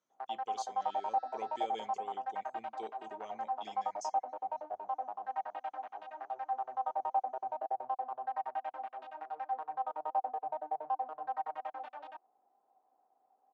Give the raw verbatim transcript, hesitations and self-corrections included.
y personalidad propia dentro del conjunto urbano linense.